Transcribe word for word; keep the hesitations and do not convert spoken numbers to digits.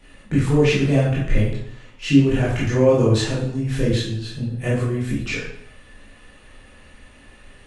Before she began to paint, she would have to draw those heavenly faces in every feature.